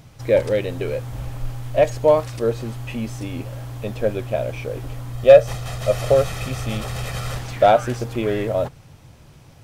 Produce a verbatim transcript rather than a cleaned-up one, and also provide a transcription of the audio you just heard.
Let's get right into it. Xbox versus P C in terms of Counter-Strike. Yes, of course P C is vastly superior on